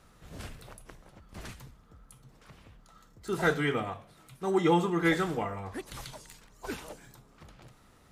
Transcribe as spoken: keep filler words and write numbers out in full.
这太对了，那我以后是不是可以这么玩啊？